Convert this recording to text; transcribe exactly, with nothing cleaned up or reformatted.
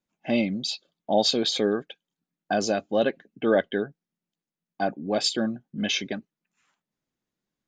Hames also served as athletic director at Western Michigan.